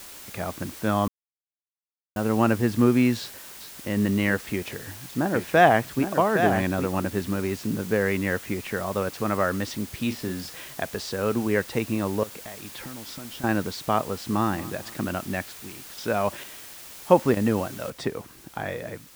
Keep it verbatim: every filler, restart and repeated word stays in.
Kaufman film. Another one of his movies in the near future. As a matter of fact, we are doing another one of his movies in the very near future, although it's one of our Missing Pieces episode. We are taking a look at Eternal Sunshine of the Spotless Mind. That's coming up next week. So hopefully a new one, though, too. I, I